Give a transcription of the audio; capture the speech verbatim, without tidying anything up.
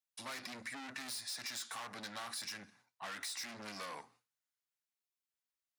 light impurities such as carbon and oxygen are extremely low.